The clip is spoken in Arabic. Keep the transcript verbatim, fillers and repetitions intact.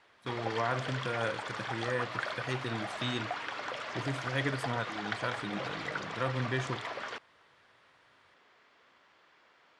وعارف أنت افتتاحيات، افتتاحية الفيل، وفي افتتاحية كده اسمها ال مش عارف ال ال الدراجون بيشوب.